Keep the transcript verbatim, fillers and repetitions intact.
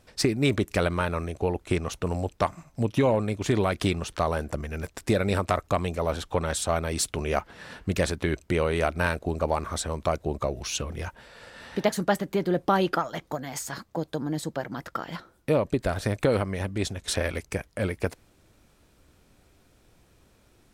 niin pitkälle mä en ole niin kuin ollut kiinnostunut, mutta, mutta joo, niin kuin sillä lailla kiinnostaa lentäminen, että tiedän ihan tarkkaan minkälaisessa koneessa aina istun ja mikä se tyyppi on ja näen kuinka vanha se on tai kuinka uusi se on. Ja pitääkö sun päästä tietylle paikalle koneessa, kun oot tuommoinen supermatkaaja? Joo, pitää siihen köyhän miehen bisnekseen, eli, eli